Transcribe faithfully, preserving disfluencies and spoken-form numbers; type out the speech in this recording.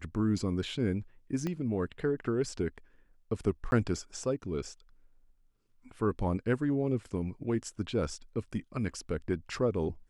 bruise on the shin is even more characteristic of the apprentice cyclist, for upon every one of them waits the jest of the unexpected treadle.